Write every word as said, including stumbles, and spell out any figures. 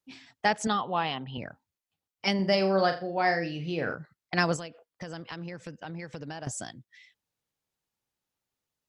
That's not why I'm here. And they were like, well, why are you here? And I was like, because I'm I'm here for I'm here for the medicine.